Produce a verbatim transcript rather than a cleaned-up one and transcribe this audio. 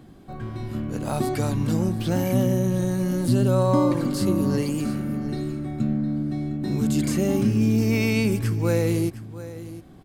But I've got no plans at all to leave. Would you take away